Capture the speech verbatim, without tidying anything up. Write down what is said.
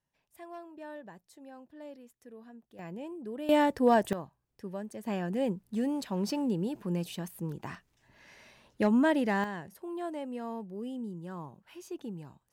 상황별 맞춤형 플레이리스트로 함께하는 노래야 도와줘. 두 번째 사연은 윤정식님이 보내주셨습니다. 연말이라 송년회며 모임이며 회식이며